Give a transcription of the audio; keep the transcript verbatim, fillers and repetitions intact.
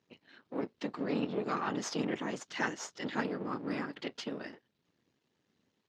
or the grade you got on a standardized test and how your mom reacted to it.